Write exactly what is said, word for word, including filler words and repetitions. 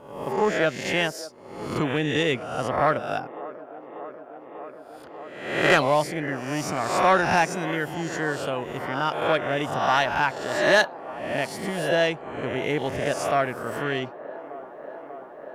of course you have the chance to win big as a part of that. Again, we're also going to be releasing our starter packs in the near future, so if you're not quite ready to buy a pack just yet, next Tuesday, you'll be able to get started for free.